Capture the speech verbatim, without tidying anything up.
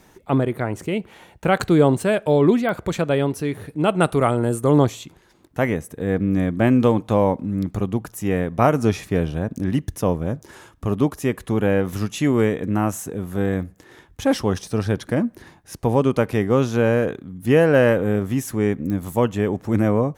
amerykańskiej, traktujące o ludziach posiadających nadnaturalne zdolności. Tak jest. Będą to produkcje bardzo świeże, lipcowe, produkcje, które wrzuciły nas w przeszłość troszeczkę z powodu takiego, że wiele Wisły w wodzie upłynęło